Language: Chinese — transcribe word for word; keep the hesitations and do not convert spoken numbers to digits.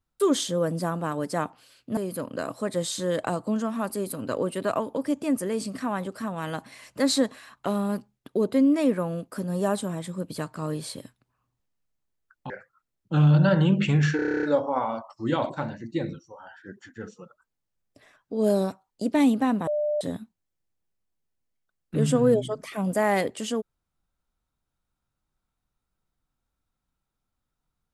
速食文章吧，我叫那一种的，或者是呃公众号这种的，我觉得哦 OK，电子类型看完就看完了，但是呃我对内容可能要求还是会比较高一些。呃，那您平时的话，主要看的是电子书还是纸质书的？我一半一半吧，是，比如说我有时候嗯，躺在就是